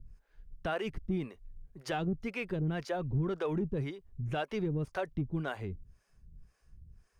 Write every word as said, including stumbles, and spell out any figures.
तारीख तीन. जागतिकीकरणाच्या घोडदौडीतही जातीव्यवस्था टिकून आहे.